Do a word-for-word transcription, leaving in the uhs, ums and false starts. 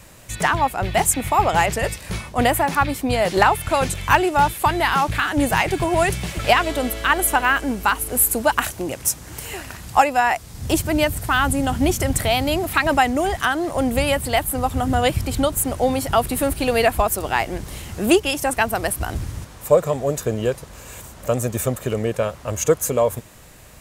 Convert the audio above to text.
Darauf am besten vorbereitet und deshalb habe ich mir Laufcoach Oliver von der A O K an die Seite geholt. Er wird uns alles verraten, was es zu beachten gibt. Oliver, ich bin jetzt quasi noch nicht im Training, fange bei Null an und will jetzt die letzten Wochen noch mal richtig nutzen, um mich auf die fünf Kilometer vorzubereiten. Wie gehe ich das Ganze am besten an? Vollkommen untrainiert, dann sind die fünf Kilometer am Stück zu laufen